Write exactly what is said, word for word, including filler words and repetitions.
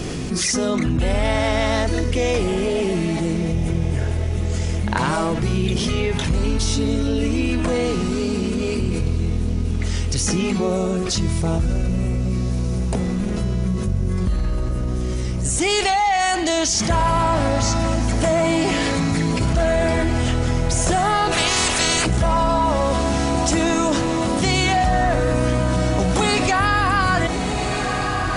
Some navigating, I'll be here patiently waiting to see what you find. 'Cause even the stars, they burn, some even fall to